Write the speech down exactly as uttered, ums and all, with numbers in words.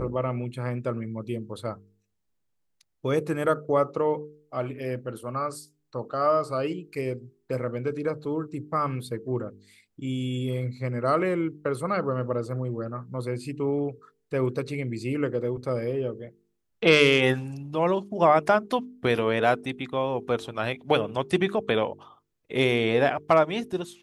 salvar a mucha gente al mismo tiempo. O sea, puedes tener a cuatro eh, personas tocadas ahí que de repente tiras tu ulti, pam, se cura. Y en general el personaje pues me parece muy bueno. No sé si tú te gusta Chica Invisible, qué te gusta de ella o qué. Eh, no lo jugaba tanto, pero era típico personaje, bueno, no típico, pero eh, era, para mí es de los